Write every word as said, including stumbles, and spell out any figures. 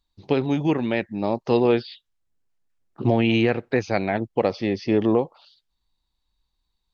pues muy gourmet, ¿no? Todo es muy artesanal, por así decirlo.